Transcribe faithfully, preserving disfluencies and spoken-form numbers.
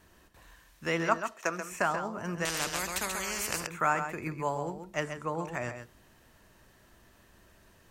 They locked themselves in their laboratories and tried to evolve as Goldhead.